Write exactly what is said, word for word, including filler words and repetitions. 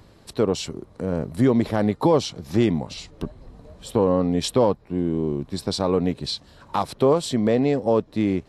δεύτερος ε, βιομηχανικός δήμος στον ιστό του, της Θεσσαλονίκης. Αυτό σημαίνει ότι